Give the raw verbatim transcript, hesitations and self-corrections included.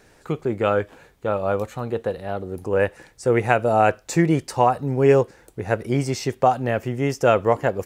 Quickly go, go over, try and get that out of the glare. So we have a two D Titan wheel, we have easy shift button. Now if you've used uh, Roccat before,